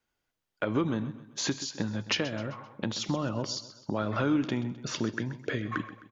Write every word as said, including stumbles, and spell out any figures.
A woman sits in a chair and smiles while holding a sleeping baby.